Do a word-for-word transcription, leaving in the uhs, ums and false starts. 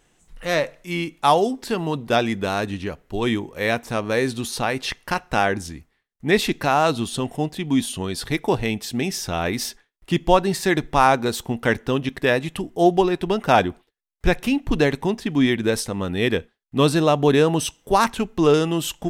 É, e a outra modalidade de apoio é através do site Catarse. Neste caso, são contribuições recorrentes mensais que podem ser pagas com cartão de crédito ou boleto bancário. Para quem puder contribuir desta maneira, nós elaboramos quatro planos com